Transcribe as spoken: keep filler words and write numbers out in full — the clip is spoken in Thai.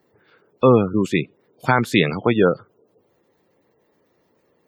เออดูสิความเสี่ยงเขาก็เยอะ